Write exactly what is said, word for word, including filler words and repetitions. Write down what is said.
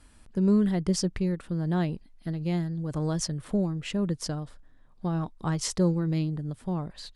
The moon had disappeared from the night, and again, with a lessened form, showed itself, while I still remained in the forest.